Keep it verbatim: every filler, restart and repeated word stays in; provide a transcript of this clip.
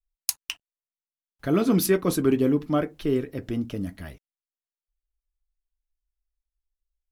Kalonzo Musyoka osebedo jalup mar ker e piny Kenya kae.